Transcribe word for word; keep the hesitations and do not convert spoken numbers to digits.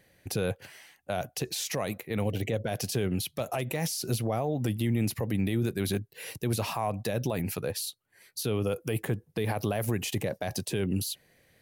to uh, to strike in order to get better terms. But I guess as well, the unions probably knew that there was a there was a hard deadline for this, so that they could they had leverage to get better terms